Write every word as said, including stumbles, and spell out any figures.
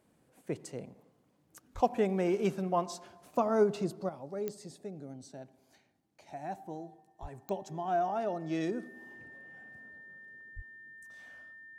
fitting. Copying me, Ethan once furrowed his brow, raised his finger and said, "Careful, I've got my eye on you."